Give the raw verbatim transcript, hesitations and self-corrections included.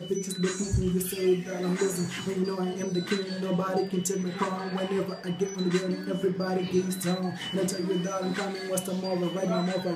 Bitches looking in your soul that I'm losing. When you know I am the king, nobody can take me from. Whenever I get on the ground, everybody gets down. And I tell you that I'm coming, what's tomorrow? Right now I'm over.